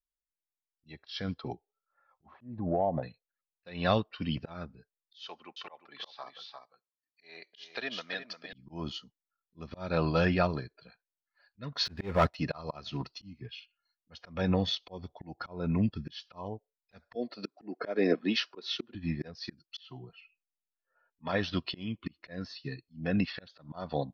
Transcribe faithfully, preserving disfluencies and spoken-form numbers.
E acrescentou: o Filho do Homem tem autoridade sobre o próprio sábado. É extremamente perigoso levar a lei à letra. Não que se deva atirá-la às urtigas, mas também não se pode colocá-la num pedestal a ponto de colocar em risco a sobrevivência de pessoas. Mais do que a implicância e manifesta má vontade,